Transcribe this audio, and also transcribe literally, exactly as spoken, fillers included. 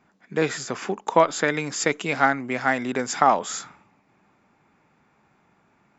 there is a food court selling Sekihan behind Lyndon's house